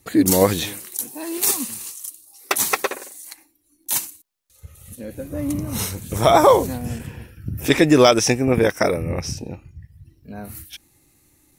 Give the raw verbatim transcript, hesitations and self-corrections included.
Que morde. Tá aí, ó. Tá daí, ó. Uau! Não. Fica de lado assim que não vê a cara não, assim, ó. Não.